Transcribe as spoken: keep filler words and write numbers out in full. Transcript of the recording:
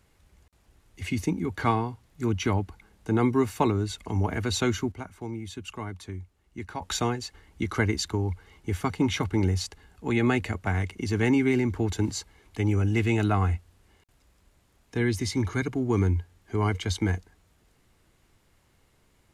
If you think your car, your job, the number of followers on whatever social platform you subscribe to, your cock size, your credit score, your fucking shopping list, or your makeup bag is of any real importance, then you are living a lie. There is this incredible woman who I've just met.